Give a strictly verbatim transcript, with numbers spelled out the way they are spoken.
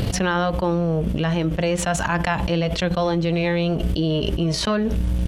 relacionado con las empresas A C A Electrical Engineering y Insol.